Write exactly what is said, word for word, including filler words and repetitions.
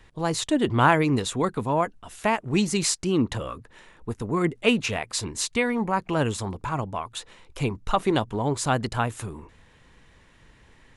While I stood admiring this work of art, a fat, wheezy steam tug with the word Ajax in staring black letters on the paddle box came puffing up alongside the Typhoon.